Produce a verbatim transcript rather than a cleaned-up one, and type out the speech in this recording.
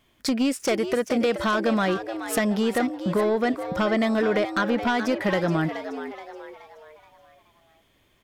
Portuguese ചരിത്രത്തിന്റെ ഭാഗമായി സംഗീതം ഗോവൻ ഭവനങ്ങളുടെ അവിഭാജ്യ ഘടകമാണ്.